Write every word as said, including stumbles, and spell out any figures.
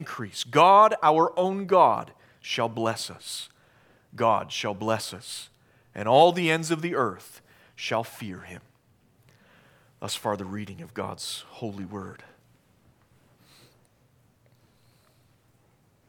increase. God, our own God, shall bless us. God shall bless us, and all the ends of the earth shall fear Him. Thus far the reading of God's holy word.